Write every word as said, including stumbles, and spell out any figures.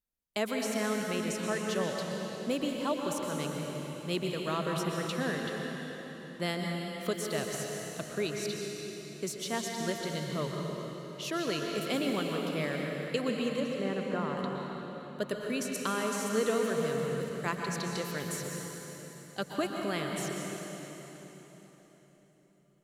Every sound made his heart jolt. Maybe help was coming. Maybe the robbers had returned. Then, footsteps. A priest. His chest lifted in hope. Surely, if anyone would care, it would be this man of God. But the priest's eyes slid over him with practiced indifference. A quick glance.